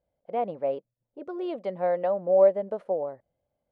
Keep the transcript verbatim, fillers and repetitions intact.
At any rate, he believed in her no more than before.